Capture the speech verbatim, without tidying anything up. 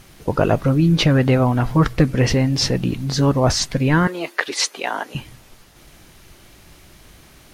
All'epoca la provincia vedeva una forte presenza di zoroastriani e cristiani.